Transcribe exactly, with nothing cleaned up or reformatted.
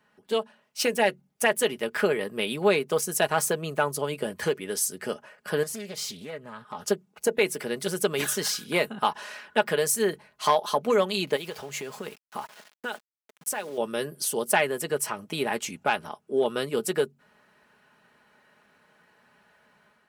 就说现在在这里的客人每一位都是在他生命当中一个很特别的时刻，可能是一个喜宴啊，啊这这辈子可能就是这么一次喜宴啊，那可能是好好不容易的一个同学会啊，那在我们所在的这个场地来举办啊，我们有这个